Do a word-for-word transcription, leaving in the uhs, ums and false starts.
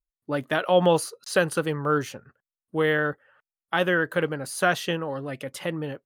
like that almost sense of immersion where either it could have been a session or like a ten minute